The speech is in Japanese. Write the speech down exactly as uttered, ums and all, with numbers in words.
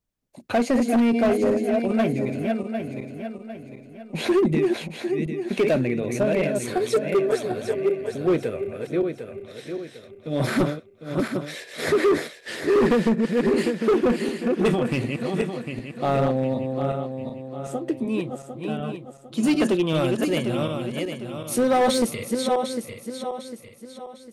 会社説明会をオンラインだけどね、オンラインだけどね、オンラインだけどね、で、受けたんだけど、それさんじゅっぷん覚えただろうな、覚えただろうな、覚えただろうな。でも、でもね、でもね、あの、その時に、気づいた時には、すでに通話をしてて、通話をしてて、通話をしてて、通話をしてて、